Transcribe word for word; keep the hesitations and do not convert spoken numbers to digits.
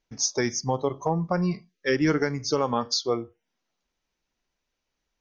States Motor Company e riorganizzò la Maxwell.